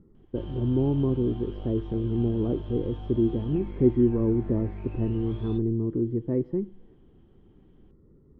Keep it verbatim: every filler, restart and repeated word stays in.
But the more models it's facing, the more likely it is to do damage, because you roll dice depending on how many models you're facing.